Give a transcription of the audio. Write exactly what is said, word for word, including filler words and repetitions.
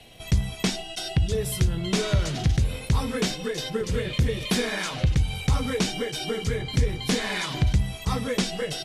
Listen and learn. I rip, rip, rip, rip it down. I rip, rip, rip, rip it down. I rip, rip.